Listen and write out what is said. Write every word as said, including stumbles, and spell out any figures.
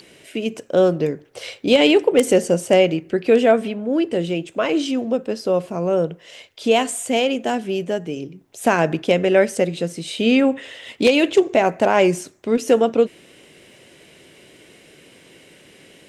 Feet Under. E aí eu comecei essa série porque eu já vi muita gente, mais de uma pessoa falando que é a série da vida dele, sabe? Que é a melhor série que já assistiu. E aí eu tinha um pé atrás por ser uma produção